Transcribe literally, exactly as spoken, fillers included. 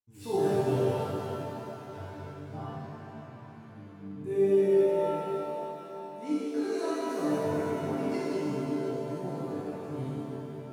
そうで、一回